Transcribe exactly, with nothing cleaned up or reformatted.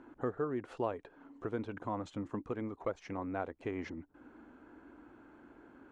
Her hurried flight prevented Coniston from putting the question on that occasion.